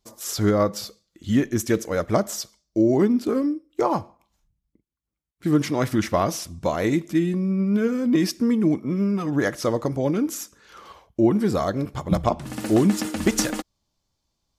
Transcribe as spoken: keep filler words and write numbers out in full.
hört, hier ist jetzt euer Platz und ähm, ja, wir wünschen euch viel Spaß bei den äh, nächsten Minuten React Server Components und wir sagen pappalapapp und bitte.